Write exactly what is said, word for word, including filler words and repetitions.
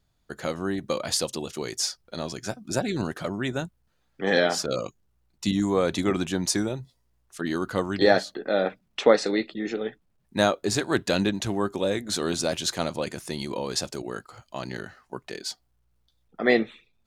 recovery, but I still have to lift weights. And I was like, is that, is that even recovery then? Yeah. So do you, uh, do you go to the gym too then for your recovery days? Yeah. Uh, twice a week usually. Now, is it redundant to work legs, or is that just kind of like a thing you always have to work on your work days? I mean,